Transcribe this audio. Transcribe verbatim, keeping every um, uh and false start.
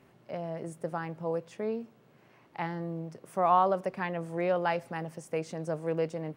uh, is divine poetry. And for all of the kind of real life manifestations of religion in